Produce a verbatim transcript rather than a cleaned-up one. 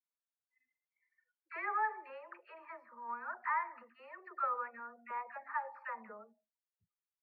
They were named in his honor and became the governors Bacon Heights and Road.